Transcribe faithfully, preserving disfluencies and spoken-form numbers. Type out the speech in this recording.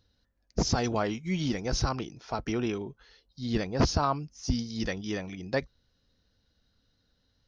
世衛於二零一三年發表了二零一三至二零二零年的